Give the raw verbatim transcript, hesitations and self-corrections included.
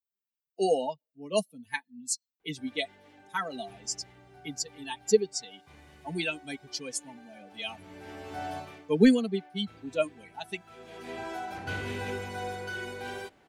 Or what often happens is we get paralysed into inactivity and we don't make a choice one way or the other. But we want to be people, don't we? I think